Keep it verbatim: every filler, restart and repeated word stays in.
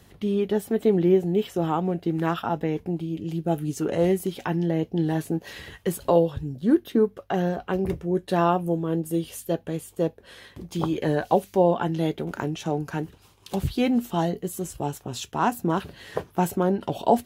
die das mit dem Lesen nicht so haben und dem Nacharbeiten, die lieber visuell sich anleiten lassen, ist auch ein YouTube-Angebot äh, da, wo man sich Step by Step die äh, Aufbauanleitung anschauen kann. Auf jeden Fall ist es was, was Spaß macht, was man auch auf